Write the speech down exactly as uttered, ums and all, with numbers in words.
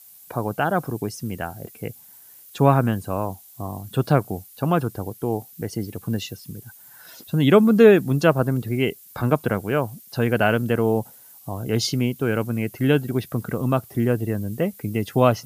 하고 따라 부르고 있습니다. 이렇게 좋아하면서 어, 좋다고, 정말 좋다고 또 메시지를 보내주셨습니다. 저는 이런 분들 문자 받으면 되게 반갑더라고요. 저희가 나름대로 어, 열심히 또 여러분에게 들려드리고 싶은 그런 음악 들려드렸는데 굉장히 좋아하시